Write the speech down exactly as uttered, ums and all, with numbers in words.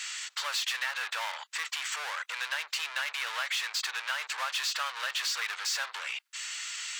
plus Janata Dal, fifty-four, in the nineteen ninety elections to the ninth Rajasthan Legislative Assembly.